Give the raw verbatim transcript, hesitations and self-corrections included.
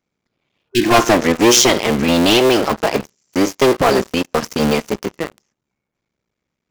It was a revision and renaming of an existing policy for senior citizens.